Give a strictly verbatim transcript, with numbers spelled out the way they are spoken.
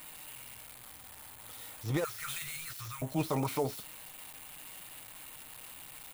Сбер, скажи Денису, за укусом ушел.